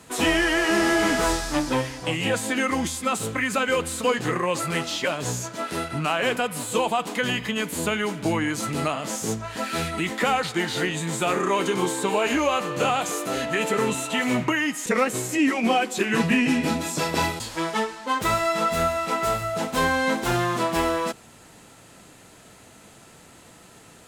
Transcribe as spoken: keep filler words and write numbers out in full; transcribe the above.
Если Русь нас призовет в свой грозный час, на этот зов откликнется любой из нас, и каждый жизнь за родину свою отдаст, ведь русским быть, Россию мать любить.